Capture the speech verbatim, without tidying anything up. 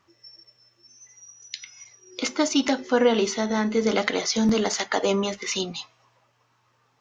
Esta cita fue realizada antes de la creación de las academias de cine.